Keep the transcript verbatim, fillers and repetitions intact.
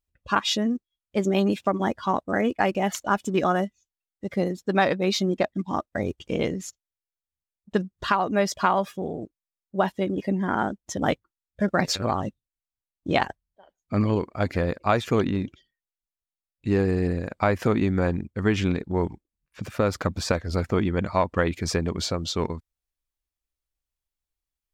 passion is mainly from like heartbreak, I guess. I have to be honest, because the motivation you get from heartbreak is the power, most powerful weapon you can have to like progress yeah. life. Yeah. Oh, okay. I thought you, yeah, yeah, yeah, I thought you meant originally, well, for the first couple of seconds, I thought you meant heartbreak as in it was some sort of